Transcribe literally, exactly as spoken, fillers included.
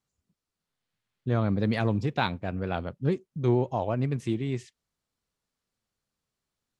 เรียกว่าไงมันจะมีอารมณ์ที่ต่างกันเวลาแบบเฮ้ยดูออกว่านี่เป็นซีรีส์